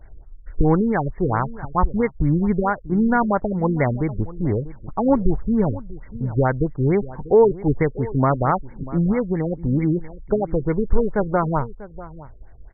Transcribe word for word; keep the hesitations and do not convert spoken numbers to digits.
सोनी आसिया अपने टीवी दा इन्ना मता मुल लैंदे दिखिए अऊं दुखी हां जद कि और कुछ किस्मां दा इये जनेहा टीवी घट च भी थोई सकदा हा।